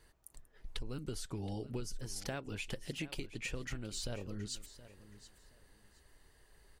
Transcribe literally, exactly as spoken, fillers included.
Talimba School was established to educate the children of settlers.